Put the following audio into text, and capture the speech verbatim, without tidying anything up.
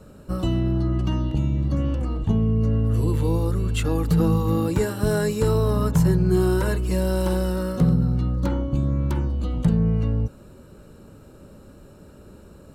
رو چارتای حیات نرگس